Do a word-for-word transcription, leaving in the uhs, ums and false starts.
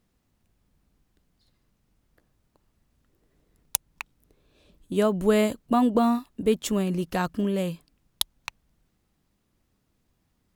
Yɔbuɛ gbɔ́ŋgbɔ́ŋ bé cwɛ́ŋ lika kúnlɛ́.